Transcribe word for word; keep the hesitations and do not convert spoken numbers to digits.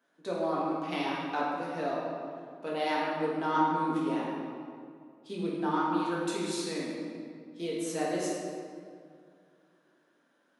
along the path up the hill, but Adam would not move yet. He would not meet her too soon. He had set his